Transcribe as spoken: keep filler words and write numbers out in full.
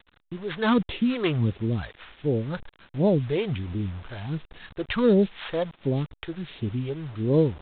He was now teeming with life, for, all danger being past, the tourists had flocked to the city in droves.